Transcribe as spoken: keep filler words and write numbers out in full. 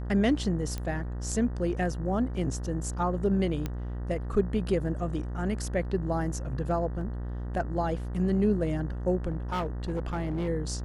I mention this fact simply as one instance out of the many that could be given of the unexpected lines of development that life in the new land opened out to the pioneers.